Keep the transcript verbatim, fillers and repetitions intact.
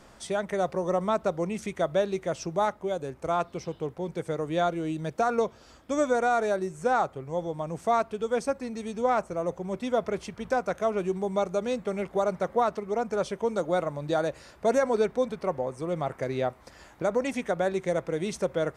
C'è anche la programmata bonifica bellica subacquea del tratto sotto il ponte ferroviario Il Metallo, dove verrà realizzato il nuovo manufatto e dove è stata individuata la locomotiva precipitata a causa di un bombardamento nel millenovecentoquarantaquattro durante la seconda guerra mondiale. Parliamo del ponte tra Bozzolo e Marcaria. La bonifica bellica era prevista per